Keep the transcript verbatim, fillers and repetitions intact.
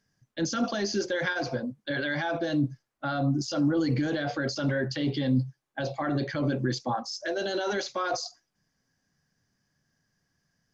In some places there has been. There, there have been um, some really good efforts undertaken as part of the COVID response. And then in other spots,